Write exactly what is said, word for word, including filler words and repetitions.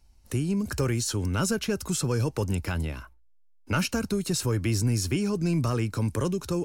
Tým, ktorí sú na začiatku svojho podnikania. Naštartujte svoj biznis s výhodným balíkom produktov